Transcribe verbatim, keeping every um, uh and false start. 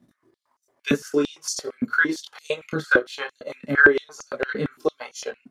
This leads to increased pain perception in areas under inflammation.